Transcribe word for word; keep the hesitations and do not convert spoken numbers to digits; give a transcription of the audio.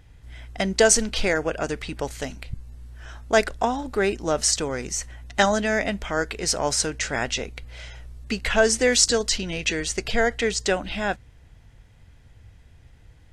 and doesn't care what other people think. Like all great love stories, Eleanor and Park is also tragic. Because they're still teenagers, the characters don't have